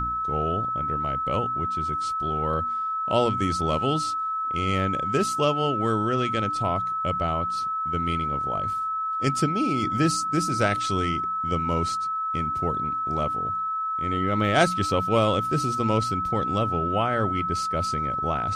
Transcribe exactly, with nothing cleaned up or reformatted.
goal under my belt, which is explore all of these levels. And this level, we're really going to talk about the meaning of life. And to me, this this is actually the most important level. And you may ask yourself, well, if this is the most important level, why are we discussing it last?